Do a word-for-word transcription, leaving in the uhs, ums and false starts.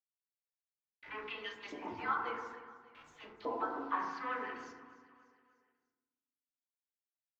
Pequeñas decisiones se toman a solas.